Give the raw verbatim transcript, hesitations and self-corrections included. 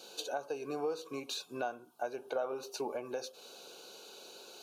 as the universe needs none as it travels through endless